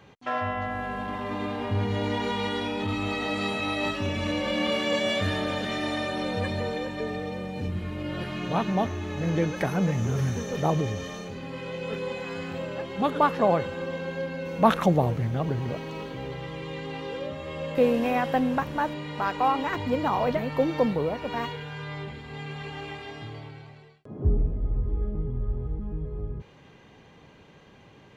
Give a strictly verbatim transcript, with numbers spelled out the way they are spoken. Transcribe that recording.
Bác mất, nhân dân cả miền Nam đau buồn. Mất bác rồi, bác không vào miền Nam được nữa. Khi nghe tin bác mất, bà con ấp Vĩnh Hội đấy cúng cơm bữa cho bác.